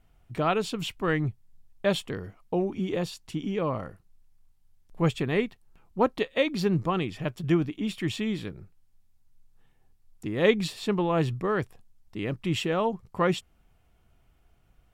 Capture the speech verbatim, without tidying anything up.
Goddess of Spring, Esther, O E S T E R. Question eight. What do eggs and bunnies have to do with the Easter season? The eggs symbolize birth, the empty shell, Christ.